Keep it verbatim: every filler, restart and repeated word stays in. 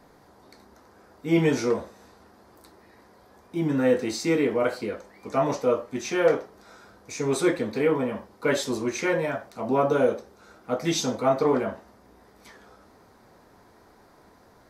имиджу именно этой серии Warhead, потому что отвечают очень высоким требованиям качества звучания, обладают отличным контролем